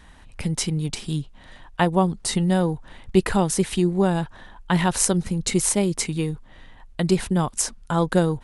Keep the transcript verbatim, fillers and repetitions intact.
continued he. "I want to know, because if you were, I have something to say to you, and if not, I'll go."